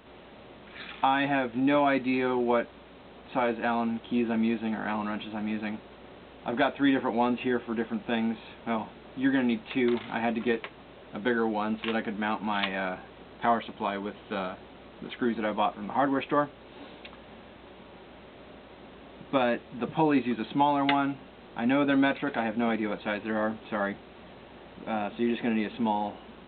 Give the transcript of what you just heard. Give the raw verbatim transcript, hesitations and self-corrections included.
I have no idea what size Allen keys I'm using or Allen wrenches I'm using. I've got three different ones here for different things. Well, you're going to need two. I had to get a bigger one so that I could mount my uh, power supply with uh, the screws that I bought from the hardware store. But the pulleys use a smaller one. I know they're metric. I have no idea what size they are. Sorry. Uh, so you're just going to need a small